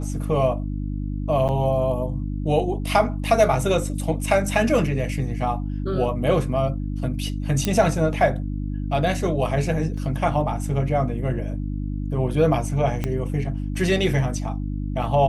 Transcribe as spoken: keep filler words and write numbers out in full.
斯克，呃，我我他他在马斯克从参参政这件事情上，我嗯没有什么很偏很倾向性的态度啊，但是我还是很很看好马斯克这样的一个人，对，我觉得马斯克还是一个非常执行力非常强。